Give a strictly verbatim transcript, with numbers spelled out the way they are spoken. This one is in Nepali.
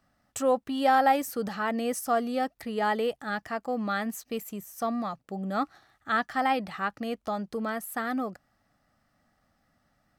ट्रोपियालाई सुधार्ने शल्यक्रियाले आँखाको मांसपेसीसम्म पुग्न आँखालाई ढाक्ने तन्तुमा सानो गाँठो बनाउँछ।